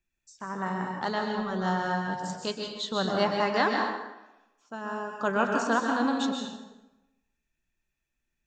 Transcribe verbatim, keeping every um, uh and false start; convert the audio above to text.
على قلم ولا sketch ولا أي حاجة، فقررت الصراحة إن أنا مش هاشتغل.